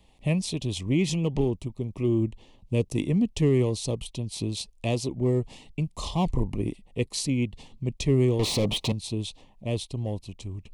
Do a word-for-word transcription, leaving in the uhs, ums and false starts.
Hence it is reasonable to conclude that the immaterial substances, as it were, incomparably exceed material substances as to multitude.